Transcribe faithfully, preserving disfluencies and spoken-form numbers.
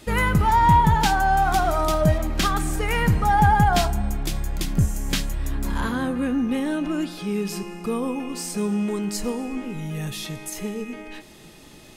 I remember years ago, someone told me I should take